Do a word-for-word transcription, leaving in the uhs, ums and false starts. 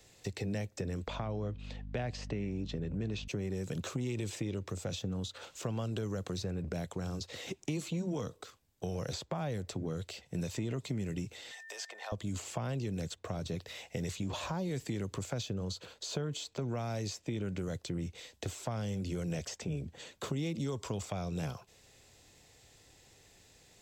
to connect and empower backstage and administrative and creative theater professionals from underrepresented backgrounds. If you work or aspire to work in the theater community, this can help you find your next project. And if you hire theater professionals, search the Rise Theater Directory to find your next team. Create your profile now.